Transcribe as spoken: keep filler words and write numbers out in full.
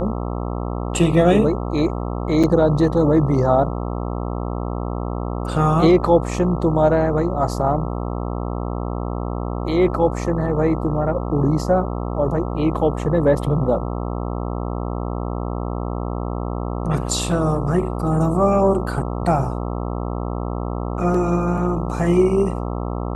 ठीक है तो भाई। भाई ए, एक राज्य तो है भाई बिहार। हाँ। एक ऑप्शन तुम्हारा है भाई आसाम। एक ऑप्शन है भाई तुम्हारा उड़ीसा। और भाई एक ऑप्शन है वेस्ट बंगाल। अच्छा भाई, कड़वा और खट्टा। आ, भाई